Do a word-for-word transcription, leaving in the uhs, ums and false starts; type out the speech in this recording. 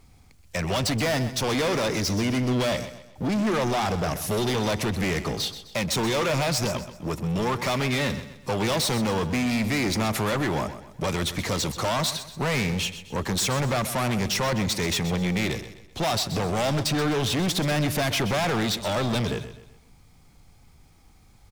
And once again, Toyota is leading the way. We hear a lot about fully electric vehicles, and Toyota has them, with more coming in. But we also know a B E V is not for everyone, whether it's because of cost, range, or concern about finding a charging station when you need it. Plus, the raw materials used to manufacture batteries are limited.